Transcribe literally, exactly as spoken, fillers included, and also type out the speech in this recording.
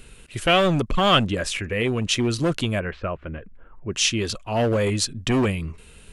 She fell in the pond yesterday when she was looking at herself in it, which she is always doing.